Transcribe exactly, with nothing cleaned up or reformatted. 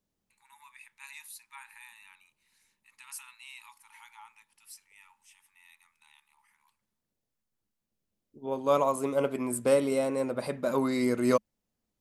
يكون هو بيحبها يفصل بقى عن الحياة يعني. انت مثلا ايه اكتر حاجة عندك بتفصل بيها وشايف ان هي جامدة يعني او حلوة؟ والله العظيم انا بالنسبه لي يعني انا بحب قوي الرياضه.